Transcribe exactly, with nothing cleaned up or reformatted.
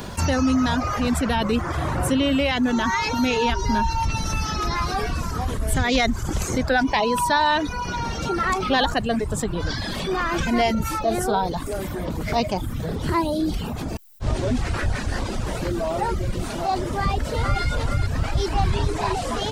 Filming na. Yun si Daddy. Si Lily ano na, may iyak na. So ayan, dito lang tayo sa lalakad lang dito sa gilid. And then that's Lala. Okay. Hi.